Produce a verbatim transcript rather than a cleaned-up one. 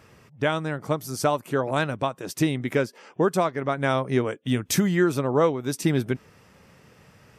down there in Clemson, South Carolina about this team, because we're talking about now, you know, you know, two years in a row where this team has been